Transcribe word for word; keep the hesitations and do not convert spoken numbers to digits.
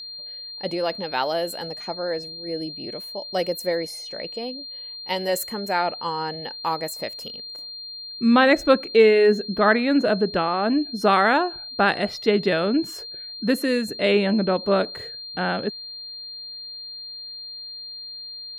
I do like novellas, and the cover is really beautiful. Like, it's very striking. And this comes out on August fifteenth. My next book is Guardians of the Dawn, Zara by S J Jones. This is a young adult book. Uh, it's